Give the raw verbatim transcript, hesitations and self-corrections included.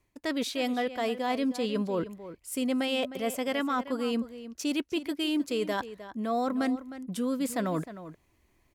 ത്ത വിഷയങ്ങൾ കൈകാര്യം ചെയ്യുമ്പോൾ സിനിമയെ രസകരമാക്കുകയും ചിരിപ്പിക്കുകയും ചെയ്ത നോർമൻ ജൂവിസണോട്